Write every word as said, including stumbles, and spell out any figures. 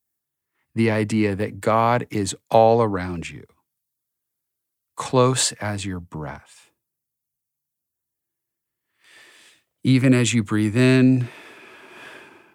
The idea that God is all around you, close as your breath. Even as you breathe in,